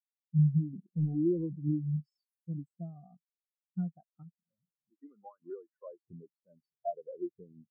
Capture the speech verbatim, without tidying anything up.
Mm-hmm. In a little dreams that he saw. How's that possible? The human mind really tries to make sense out of everything